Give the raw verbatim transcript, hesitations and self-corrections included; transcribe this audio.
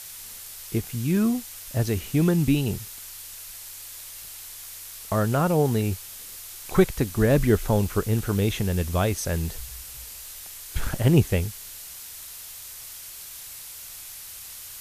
If you, as a human being, are not only quick to grab your phone for information and advice and anything,